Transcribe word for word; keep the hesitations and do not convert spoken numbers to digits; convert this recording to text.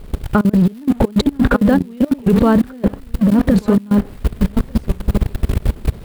அவர் இன்னும் கொஞ்ச நாட்கள் தான் உயிரோடு இருப்பார் டாக்டர் சொன்னார்.